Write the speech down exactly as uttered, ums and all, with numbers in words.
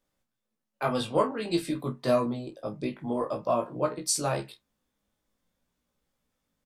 I was wondering if you could tell me a bit more about what it's like.